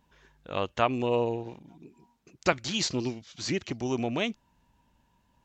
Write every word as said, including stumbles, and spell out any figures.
Там, там дійсно, ну, звідки були моменти,